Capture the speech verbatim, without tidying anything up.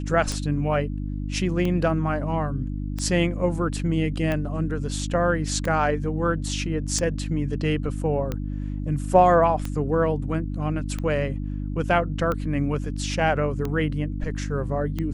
dressed in white. She leaned on my arm, saying over to me again under the starry sky the words she had said to me the day before, and far off the world went on its way, without darkening with its shadow the radiant picture of our youth.